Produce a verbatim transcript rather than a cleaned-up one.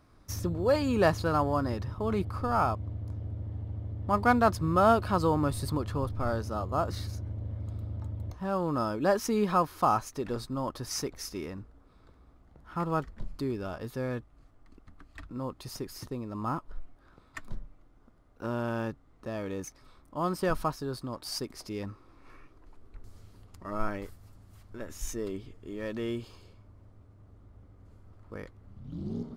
It's way less than I wanted. Holy crap. My granddad's Merc has almost as much horsepower as that. That's just... hell no. Let's see how fast it does zero to sixty in. How do I do that? Is there a zero to sixty thing in the map? Uh, there it is. I want to see how fast it does zero to sixty in. Right. Let's see. Are you ready? Wait.